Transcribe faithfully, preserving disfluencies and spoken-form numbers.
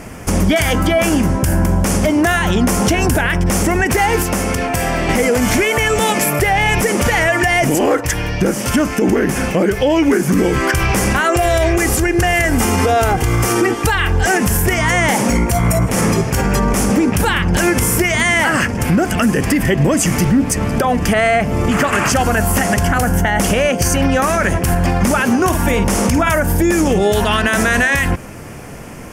Yet again, and Martin came back from the dead. Pale and green he looks, dead and buried. What? That's just the way I always look. I'll always remember we battered city. We battered city. Ah, not under Div-Head Moyes, you didn't. Don't care. He got the job on a technicality. Okay, signore. You are nothing. You are a fool. Hold on a minute.